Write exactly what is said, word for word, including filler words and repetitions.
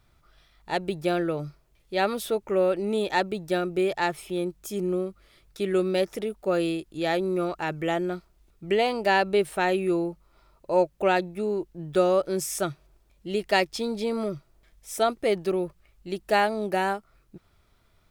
Abidjan lo. Yamoussoukro ni Abidjan be afien tino kilometri koi yanyo ablana. Blenga be fayo okraju do nsan. Lika Tchinjimu, San Pedro, lika nga